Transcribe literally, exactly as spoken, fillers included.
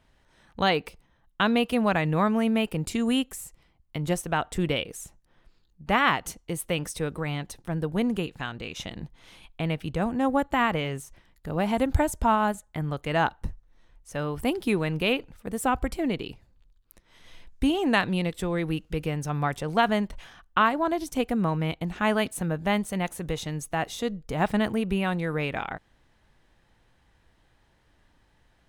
Like, I'm making what I normally make in two weeks in just about two days. That is thanks to a grant from the Wingate Foundation. And if you don't know what that is, go ahead and press pause and look it up. So thank you, Wingate, for this opportunity. Being that Munich Jewelry Week begins on March eleventh, I wanted to take a moment and highlight some events and exhibitions that should definitely be on your radar.